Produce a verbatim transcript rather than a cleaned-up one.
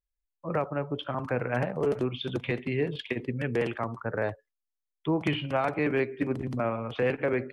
और अपना कुछ काम कर रहा है, और दूर से जो खेती है उस खेती में बैल काम कर रहा है। तो किस गाँव के व्यक्ति, शहर का व्यक्ति